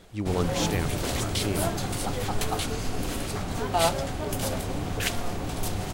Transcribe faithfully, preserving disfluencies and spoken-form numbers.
you will understand what I mean. Uh.